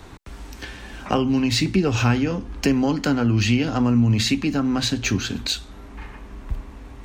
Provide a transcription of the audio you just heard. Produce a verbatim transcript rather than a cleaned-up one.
El municipi d'Ohio té molta analogia amb el municipi de Massachusetts.